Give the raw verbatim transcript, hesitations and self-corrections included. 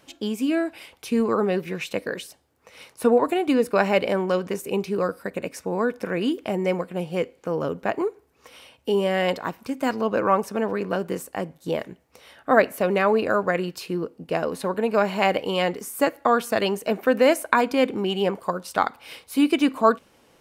easier to remove your stickers. So what we're going to do is go ahead and load this into our Cricut Explorer three, and then we're going to hit the load button. And I did that a little bit wrong, so I'm going to reload this again. All right, so now we are ready to go. So we're going to go ahead and set our settings. And for this, I did medium cardstock. So you could do card.